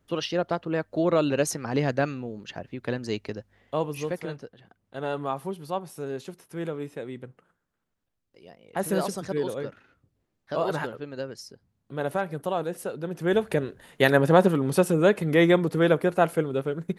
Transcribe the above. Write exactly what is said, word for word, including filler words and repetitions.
الصوره الشهيره بتاعته اللي هي الكوره اللي راسم عليها دم ومش عارف ايه وكلام زي كده. اه مش بالظبط فاكر فعلا. انت. انا ما اعرفوش بصراحه، بس شفت التريلر دي تقريبا. يعني حاسس الفيلم ان انا ده شفت اصلا خد التريلر، ايوه. اوسكار. خد اه اوسكار انا الفيلم ده بس. ما انا فعلا كان طالع لسه قدامي تريلر، كان يعني لما تابعت في المسلسل ده كان جاي جنبه تريلر كده بتاع الفيلم ده، فاهمني؟